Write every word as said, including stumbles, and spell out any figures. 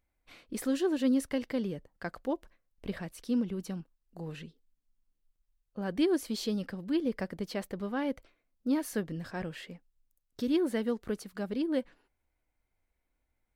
и служил уже несколько лет, как поп приходским людям Гожий. Лады у священников были, как это часто бывает, не особенно хорошие. Кирилл завел против Гаврилы